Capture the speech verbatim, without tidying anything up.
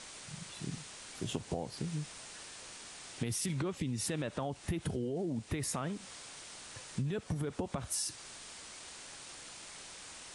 C'est surpassé. Là. Mais si le gars finissait, mettons, T trois ou T cinq, ne pouvait pas participer.